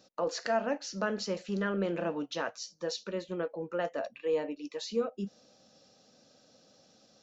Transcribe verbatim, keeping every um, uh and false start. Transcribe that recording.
Els càrrecs van ser finalment rebutjats després d'una completa rehabilitació i